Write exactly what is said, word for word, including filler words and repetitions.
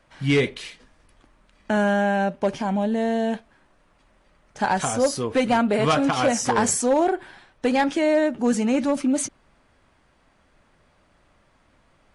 یک با کمال تأسف بگم بهتون که تأثر بگم که گزینه دو فیلم سی...